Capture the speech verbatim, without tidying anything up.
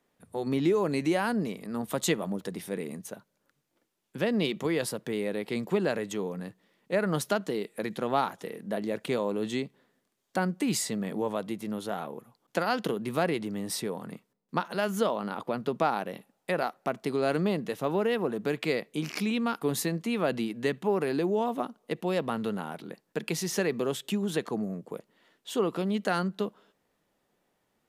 o milioni di anni non faceva molta differenza. Venni poi a sapere che in quella regione erano state ritrovate dagli archeologi tantissime uova di dinosauro, tra l'altro di varie dimensioni, ma la zona a quanto pare era particolarmente favorevole perché il clima consentiva di deporre le uova e poi abbandonarle, perché si sarebbero schiuse comunque, solo che ogni tanto